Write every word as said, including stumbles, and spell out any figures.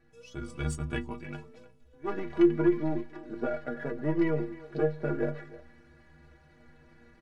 šezdesete godine. Veliku brigu za akademiju predstavlja